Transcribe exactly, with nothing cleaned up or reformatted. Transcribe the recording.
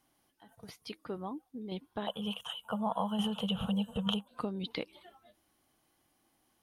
Acoustiquement, mais pas électriquement au réseau téléphonique public commuté.